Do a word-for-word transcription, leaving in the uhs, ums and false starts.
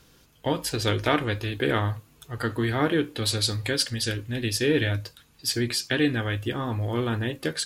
Otseselt arveid ei pea, aga kui harjutuses on keskmiselt neli seeriat, siis võiks erinevaid jaamu olla näiteks